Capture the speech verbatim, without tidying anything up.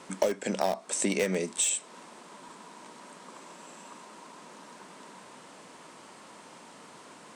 open up the image.